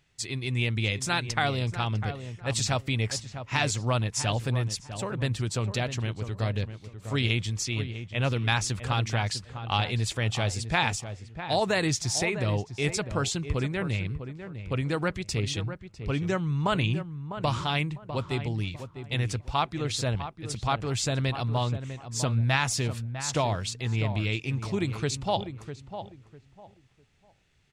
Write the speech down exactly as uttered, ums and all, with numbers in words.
In, in the N B A. It's not entirely uncommon, but that's just how Phoenix has run itself, and it's sort of been to its own detriment with regard to free agency and, and other massive contracts uh, in its franchise's past. All that is to say, though, it's a person putting their name, putting their reputation, putting their money behind what they believe. And it's a popular sentiment. It's a popular sentiment among some massive stars in the N B A, including Chris Paul.